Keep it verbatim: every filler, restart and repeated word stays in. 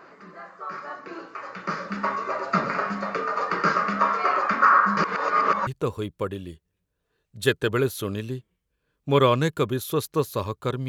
ଭୀତ ହୋଇପଡ଼ିଲି, ଯେତେବେଳେ ଶୁଣିଲି ମୋର ଅନେକ ବିଶ୍ୱସ୍ତ ସହକର୍ମୀ